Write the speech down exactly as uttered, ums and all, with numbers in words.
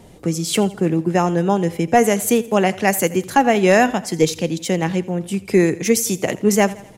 Position que le gouvernement ne fait pas assez pour la classe des travailleurs. Sudèche Kalichon a répondu que, je cite, « Nous avons